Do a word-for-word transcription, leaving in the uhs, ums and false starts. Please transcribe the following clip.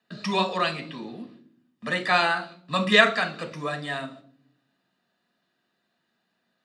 dua orang itu, mereka membiarkan keduanya